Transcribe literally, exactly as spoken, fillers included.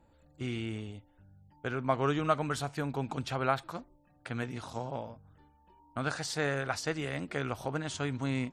Y... Pero me acuerdo yo de una conversación con Concha Velasco que me dijo, no dejes la serie, ¿eh? Que los jóvenes sois muy